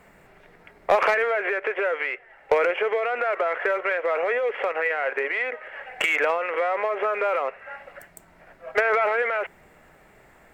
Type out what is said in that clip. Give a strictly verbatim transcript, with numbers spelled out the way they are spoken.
آخرین وضعیت جوی: بارش باران در برخی از محورهای استانهای اردبیل، گیلان و مازندران. محورهای